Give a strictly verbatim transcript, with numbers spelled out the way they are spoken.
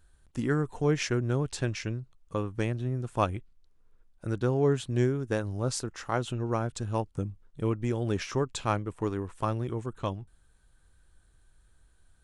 The Iroquois showed no intention of abandoning the fight, and the Delawares knew that unless their tribesmen arrived to help them, it would be only a short time before they were finally overcome.